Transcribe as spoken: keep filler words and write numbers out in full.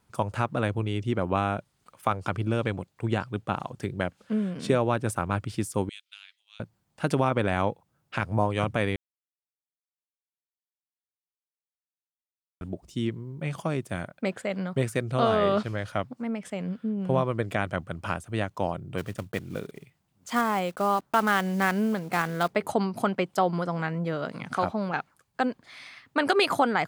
กองทัพอะไรพวกนี้ที่แบบว่าฟังคำฮิตเลอร์ไปหมดทุกอย่างหรือเปล่าถึงแบบเชื่อว่าจะสามารถพิชิตโซเวียตได้เพราะว่าถ้าจะว่าไปแล้วหากมองย้อนไปในบุกที่ไม่ค่อยจะ make sense เนาะ make sense เท่าไหร่ใช่ไหมครับไม่ make sense เพราะว่ามันเป็นการแบบผันผ่านทรัพยากรโดยไม่จำเป็นเลยใช่ก็ประมาณนั้นเหมือนกันแล้วไปคมคนไปจมตรงนั้นเยอะอย่างเงี้ยเขาคงแบบก็มันก็มีคนหลาย